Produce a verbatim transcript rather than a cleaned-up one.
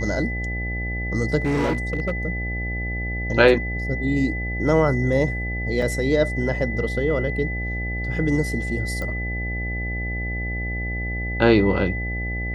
انا قلت انا قلت لك ان انا قلت في سنه سته. ايوه القصه دي نوعا ما هي سيئه في الناحيه الدراسيه، ولكن كنت بحب الناس اللي فيها الصراحه. ايوه ايوه